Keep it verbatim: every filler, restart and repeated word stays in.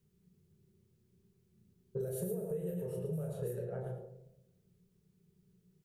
La seva pell acostuma a ser àspera.